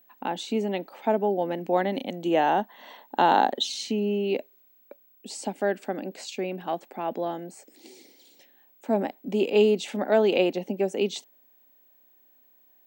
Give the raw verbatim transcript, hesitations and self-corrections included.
Uh, she's an incredible woman born in India. Uh, she suffered from extreme health problems from the age, from early age. I think it was age